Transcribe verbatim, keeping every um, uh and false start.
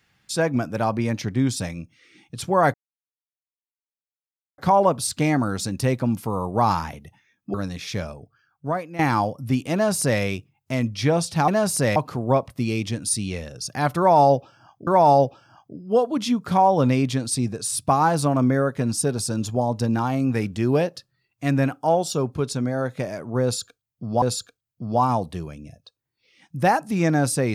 segment that I'll be introducing. It's where I call up scammers and take them for a ride. We're in this show. Right now, the N S A and just how N S A how corrupt the agency is. After all, after all, what would you call an agency that spies on American citizens while denying they do it, and then also puts America at risk, risk while doing it? That the N S A